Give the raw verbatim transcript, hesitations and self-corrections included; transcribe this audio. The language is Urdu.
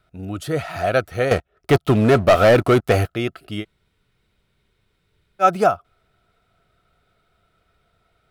مجھے حیرت ہے کہ تم نے بغیر کوئی تحقیق کیے دیا۔